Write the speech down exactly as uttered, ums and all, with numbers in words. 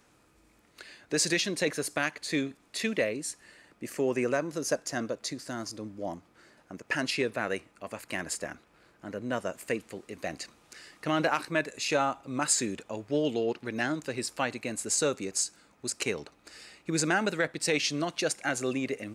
This edition takes us back to two days before the eleventh of September two thousand one and the Panjshir Valley of Afghanistan, and another fateful event. Commander Ahmad Shah Massoud, a warlord renowned for his fight against the Soviets, was killed. He was a man with a reputation not just as a leader in